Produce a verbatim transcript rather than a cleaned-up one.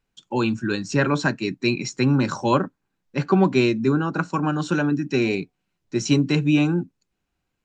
o influenciarlos a que te- estén mejor, es como que de una u otra forma no solamente te, te sientes bien